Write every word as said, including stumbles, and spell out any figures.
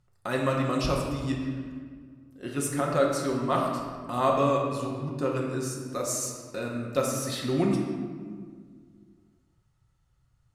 einmal die Mannschaft, die riskante Aktionen macht, aber so gut darin ist, dass, ähm, dass es sich lohnt.